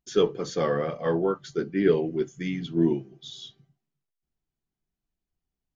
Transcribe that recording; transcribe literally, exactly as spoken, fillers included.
Silpasara are works that deal with these rules.